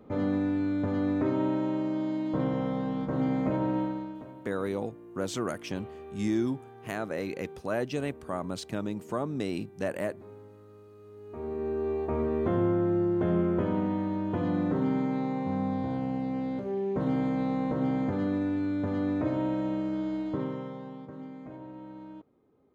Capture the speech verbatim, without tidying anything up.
burial, resurrection. You have a, a pledge and a promise coming from me that at